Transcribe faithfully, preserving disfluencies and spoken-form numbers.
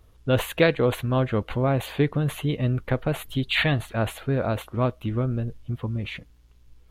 The Schedules module provides frequency and capacity trends as well as route development information.